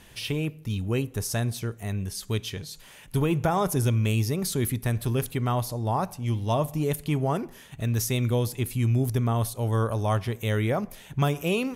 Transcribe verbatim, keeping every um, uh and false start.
shape, the weight, the sensor, and the switches. The weight balance is amazing, so if you tend to lift your mouse a lot, you love the F K one, and the same goes if you move the mouse over a larger area. My aim